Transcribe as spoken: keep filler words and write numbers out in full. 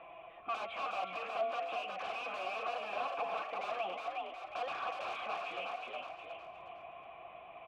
माझ्या वाढदिवसासाठी घरी वेळेवर न पोहोचल्याने मला हताश वाटले.